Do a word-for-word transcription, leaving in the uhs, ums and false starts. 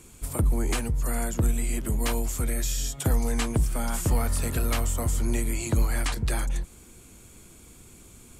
Fuckin' with Enterprise, really hit the road for that shit. Turn one into five. Before I take a loss off a nigga, he gon' have to die.